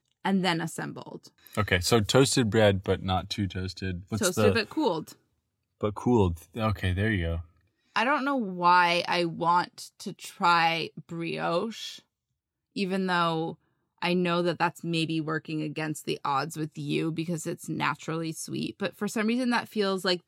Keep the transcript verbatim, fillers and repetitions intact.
and then assembled. Okay, so toasted bread, but not too toasted. What's toasted the... but cooled. But cooled. Okay, there you go. I don't know why I want to try brioche, even though I know that that's maybe working against the odds with you because it's naturally sweet. But for some reason, that feels like